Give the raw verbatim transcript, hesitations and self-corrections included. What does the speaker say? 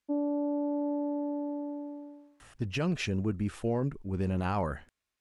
The junction would be formed within an hour.